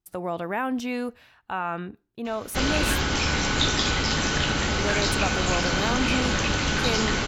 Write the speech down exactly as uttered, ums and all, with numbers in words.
the world around you. Um, you know, some days, whether it's about the world around you, can